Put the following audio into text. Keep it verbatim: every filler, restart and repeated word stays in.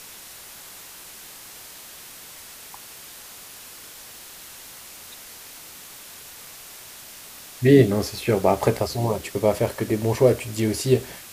Oui, non, c'est sûr. Bah, après, de toute façon, tu peux pas faire que des bons choix. Tu te dis aussi.